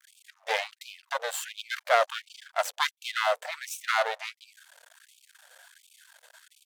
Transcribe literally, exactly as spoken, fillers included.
studenti. Adesso il mercato aspetti la trimestrale di